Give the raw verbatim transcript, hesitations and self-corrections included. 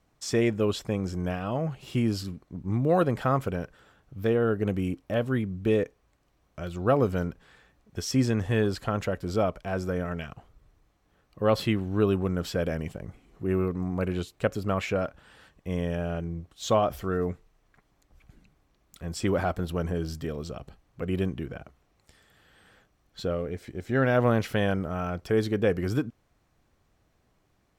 say those things now, he's more than confident they're going to be every bit as relevant the season his contract is up as they are now. Or else he really wouldn't have said anything. We would, might have just kept his mouth shut and saw it through and see what happens when his deal is up. But he didn't do that. So if if you're an Avalanche fan, uh, today's a good day because th-